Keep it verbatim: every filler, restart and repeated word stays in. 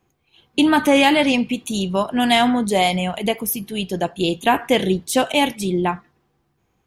Il materiale riempitivo non è omogeneo ed è costituito da pietra, terriccio e argilla.